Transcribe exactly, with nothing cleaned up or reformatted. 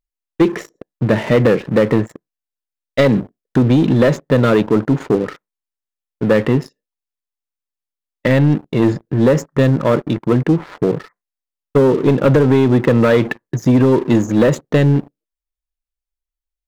fix the header, that is n, to be less than or equal to four. That is n is less than or equal to four. So in other way we can write zero is less than